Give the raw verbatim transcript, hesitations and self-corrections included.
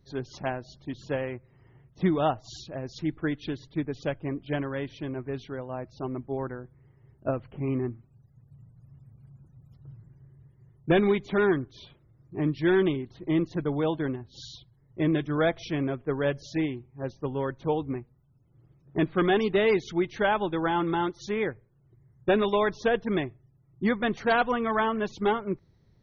Jesus has to say to us as He preaches to the second generation of Israelites on the border of Canaan. Then we turned and journeyed into the wilderness in the direction of the Red Sea, as the Lord told me. And for many days we traveled around Mount Seir. Then the Lord said to me, "You've been traveling around this mountain